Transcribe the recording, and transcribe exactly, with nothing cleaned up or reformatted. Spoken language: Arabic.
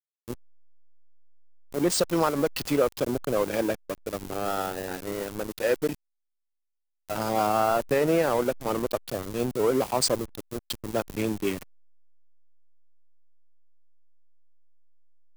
ولسه في معلومات كتير اكتر ممكن اقولها لك برضه لما يعني لما نتقابل آه تاني هقول لك معلومات اكتر عن الهند وايه اللي حصل والتكنولوجيا كلها في الهند يعني.